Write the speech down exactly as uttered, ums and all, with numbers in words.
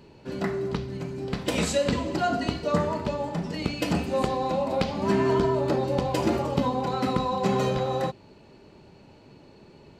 Hice un cantito contigo.